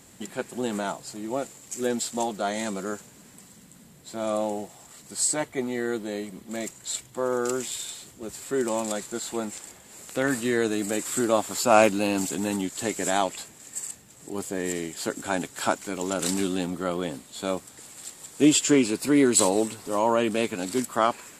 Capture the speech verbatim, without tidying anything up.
you cut the limb out. So you want limb small diameter. So the second year they make spurs with fruit on, like this one. Third year they make fruit off of side limbs, and then you take it out with a certain kind of cut that'll let a new limb grow in. So these trees are three years old. They're already making a good crop.